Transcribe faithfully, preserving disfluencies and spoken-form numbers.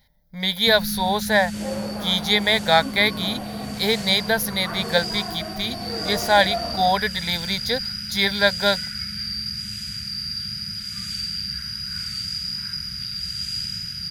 मिगी अफसोस ऐ की जे में गाह्कै गी एह् नेईं दस्सने दी गलती कीती जे साढ़ी कोड डलीवरी च चिर लग्गग।